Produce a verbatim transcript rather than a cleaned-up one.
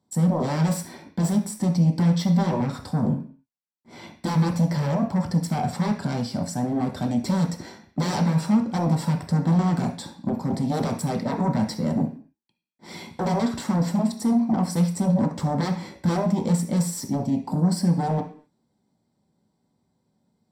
Selben Jahres besetzte die Deutsche Wehrmacht Rom. Der Vatikan pochte zwar erfolgreich auf seine Neutralität, war aber fortan de facto belagert und konnte jederzeit erobert werden. In der Nacht vom fünfzehnten auf sechzehnten Oktober drang die S S in die große Wohnung